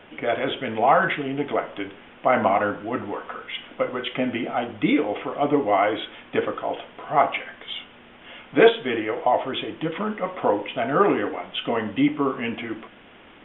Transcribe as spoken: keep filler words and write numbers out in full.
that has been largely neglected by modern woodworkers, but which can be ideal for otherwise difficult projects. This video offers a different approach than earlier ones, going deeper into